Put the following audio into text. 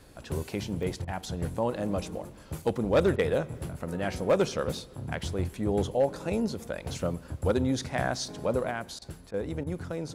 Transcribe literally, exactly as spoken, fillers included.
to location-based apps on your phone, and much more. Open weather data from the National Weather Service actually fuels all kinds of things, from weather newscasts to weather apps to even UKlane's